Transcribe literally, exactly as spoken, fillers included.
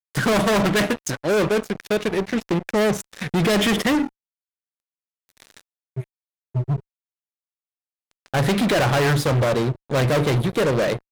Oh, that's oh, that's such an interesting twist. You got your ten. I think you gotta hire somebody. Like, okay, you get away.